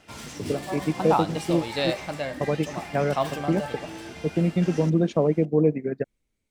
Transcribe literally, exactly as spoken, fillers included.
এদিকটায় তো কিন্তু ইসো 이제 한 달 সবারই একটু খেয়াল রাখতে হবে, ঠিক আছে? তো তুমি কিন্তু বন্ধুদের সবাইকে বলে দিবে